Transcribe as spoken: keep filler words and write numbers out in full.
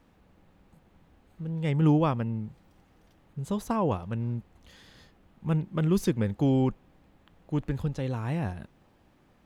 มันไงไม่รู้ว่ะมันมันเศร้าๆอ่ะมันมันมันรู้สึกเหมือนกูกูเป็นคนใจร้ายอ่ะ